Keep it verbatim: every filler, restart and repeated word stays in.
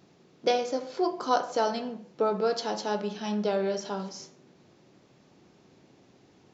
There IS A Food Court Selling Bubur Cha Cha behind Darrell's House